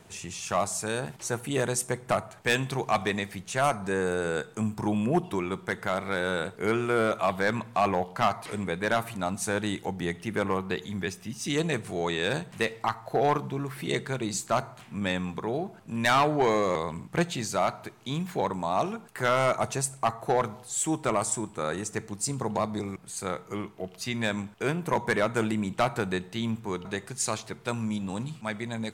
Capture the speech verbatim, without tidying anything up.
și șase să fie respectat. Pentru a beneficia de împrumutul pe care îl avem alocat în vederea finanțării obiectivelor de investiții, e nevoie de acordul fiecărui stat membru. Ne-au uh, precizat informal că acest acord o sută la sută este puțin probabil să îl obținem într-o perioadă limitată de timp decât să așteptăm minuni. Mai bine ne